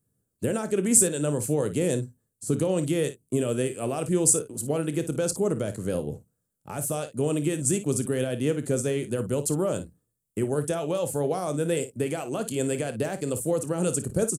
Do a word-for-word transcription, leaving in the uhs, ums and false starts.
they're not going to be sitting at number four again. So go and get, you know, they a lot of people wanted to get the best quarterback available. I thought going and getting Zeke was a great idea because they, they're built to run. It worked out well for a while, and then they they got lucky and they got Dak in the fourth round as a compens-